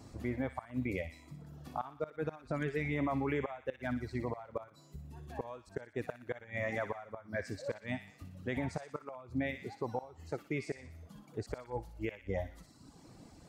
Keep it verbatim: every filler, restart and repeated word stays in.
बीच में फ़ाइन भी है। आमतौर पे तो हम समझते हैं कि ये मामूली बात है कि हम किसी को बार बार कॉल्स करके तंग कर रहे हैं या बार बार मैसेज कर रहे हैं, लेकिन साइबर लॉज में इसको बहुत सख्ती से इसका वो किया गया है।